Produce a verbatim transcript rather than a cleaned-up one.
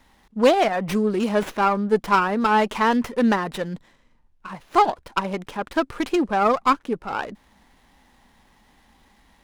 Where Julie has found the time, I can't imagine. I thought I had kept her pretty well occupied."